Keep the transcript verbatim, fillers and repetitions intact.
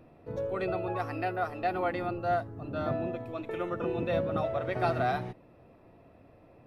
ಚಿಕ್ಕೋಡಿಯಿಂದ ಮುಂದೆ ಹನ್ನೆರಡು ಹನ್ನೆರಡುವಾಡಿ ಒಂದು ಒಂದು ಮುಂದಕ್ಕೆ ಒಂದು ಕಿಲೋಮೀಟರ್ ಮುಂದೆ ನಾವು ಬರಬೇಕಾದ್ರೆ